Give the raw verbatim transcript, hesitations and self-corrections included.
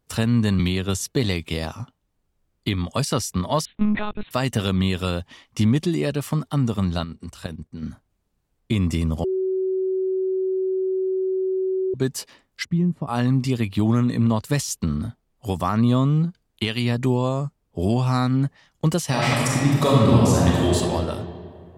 trennenden Meeres Belegaer. Im äußersten Osten gab es weitere Meere, die Mittelerde von anderen Landen trennten. In den Orbit spielen vor allem die Regionen im Nordwesten, Rhovanion, Eriador, Rohan und das Herrschaftsgebiet Gondor eine große Rolle.